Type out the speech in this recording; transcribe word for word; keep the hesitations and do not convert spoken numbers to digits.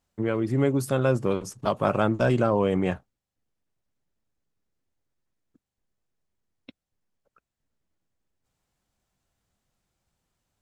A mí sí me gustan las dos, la parranda y la bohemia.